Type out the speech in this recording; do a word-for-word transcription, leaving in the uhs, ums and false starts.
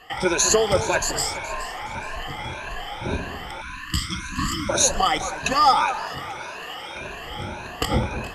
to the solar plexus. Oh my God!